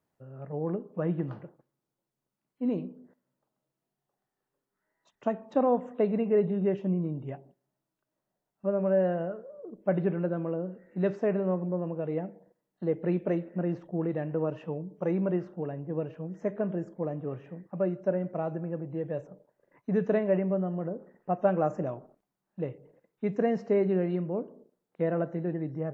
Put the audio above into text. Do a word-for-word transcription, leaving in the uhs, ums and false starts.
Role വഹിക്കുന്നുണ്ട്. ഇനി structure of technical education in India. അപ്പോൾ നമ്മൾ പഠിച്ചിട്ടുണ്ട്. നമ്മൾ ലെഫ്റ്റ് സൈഡിൽ നോക്കുമ്പോൾ നമുക്കറിയാം അല്ലേ, പ്രീ പ്രൈമറി സ്കൂൾ രണ്ട് വർഷവും പ്രൈമറി സ്കൂൾ അഞ്ച് വർഷവും സെക്കൻഡറി സ്കൂൾ അഞ്ച് വർഷവും. അപ്പോൾ ഇത്രയും പ്രാഥമിക വിദ്യാഭ്യാസം ഇത് ഇത്രയും കഴിയുമ്പോൾ നമ്മൾ പത്താം ക്ലാസ്സിലാവും അല്ലേ. ഇത്രയും സ്റ്റേജ് കഴിയുമ്പോൾ കേരളത്തിൽ ഒരു വിദ്യാ